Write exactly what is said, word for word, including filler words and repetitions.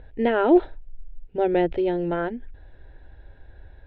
"Now," murmured the young man.